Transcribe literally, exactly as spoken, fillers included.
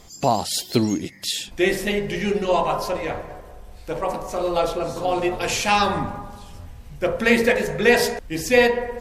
pass through it. They say, do you know about Syria? The Prophet ﷺ called it Asham, the place that is blessed. He said,